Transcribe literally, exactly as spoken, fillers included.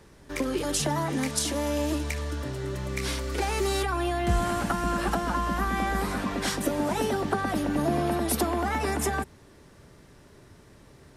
Who you tryna trick? Blame it on your love, the way your body moves, the way you talk.